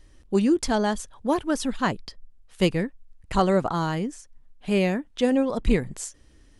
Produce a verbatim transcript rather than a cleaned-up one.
Will you tell us what was her height, figure, color of eyes, hair, general appearance?